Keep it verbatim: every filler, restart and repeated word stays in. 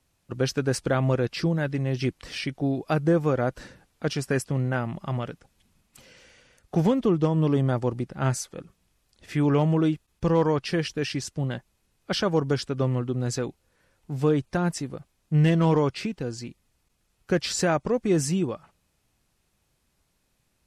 Vorbește despre amărăciunea din Egipt și cu adevărat acesta este un neam amărât. Cuvântul Domnului mi-a vorbit astfel. Fiul omului prorocește și spune, așa vorbește Domnul Dumnezeu, văitați-vă, nenorocită zi, căci se apropie ziua